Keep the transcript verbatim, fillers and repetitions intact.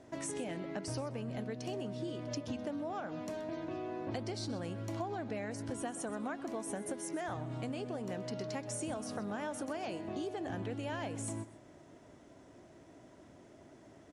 skin, absorbing and retaining heat to keep them warm. Additionally, polar bears possess a remarkable sense of smell, enabling them to detect seals from miles away, even under the ice.